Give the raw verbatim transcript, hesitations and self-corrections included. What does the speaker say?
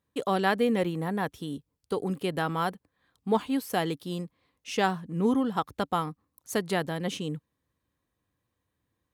اولاد نرینہ نہ تھی تو ان کے داماد محی السالکین شاہ نور الحق طپاں سجادہ نشین